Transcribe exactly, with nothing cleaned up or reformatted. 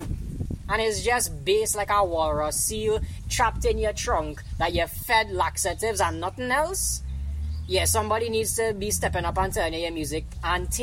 And it's just based like a walrus seal trapped in your trunk that you fed laxatives and nothing else. Yeah, somebody needs to be stepping up and turning your music and